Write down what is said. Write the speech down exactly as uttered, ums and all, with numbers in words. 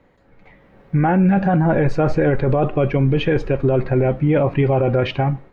من نه تنها احساس ارتباط با جنبش استقلالطلبی افریقا را داشتم